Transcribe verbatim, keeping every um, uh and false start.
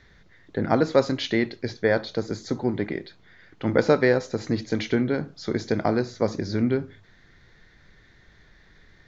Denn alles, was entsteht, ist wert, dass es zugrunde geht. Drum besser wär's, dass nichts entstünde, so ist denn alles, was ihr Sünde,